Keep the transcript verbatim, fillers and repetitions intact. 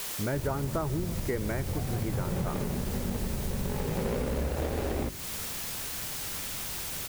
میں جانتا ہوں کہ میں کچھ نہیں جانتا.